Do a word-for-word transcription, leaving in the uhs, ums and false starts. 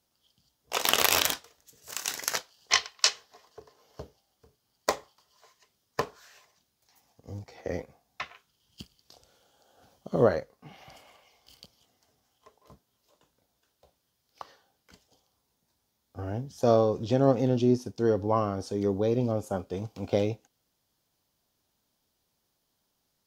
Okay. All right. All right. So general energy is the Three of Wands. So you're waiting on something. Okay.